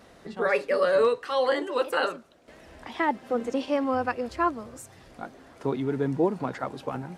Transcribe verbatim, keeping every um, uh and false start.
Bright yellow. Colin, what's up? I had wanted to hear more about your travels. I thought you would have been bored of my travels by now.